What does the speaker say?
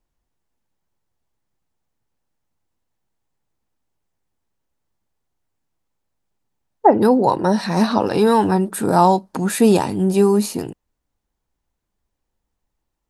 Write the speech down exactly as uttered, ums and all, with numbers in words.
感觉我们还好了，因为我们主要不是研究型。